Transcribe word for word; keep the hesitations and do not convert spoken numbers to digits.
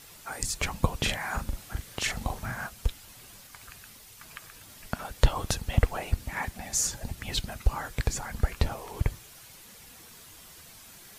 Oh, it's Jungle Jam, a jungle map. Uh, Toad's Midway Madness, an amusement park designed by Toad.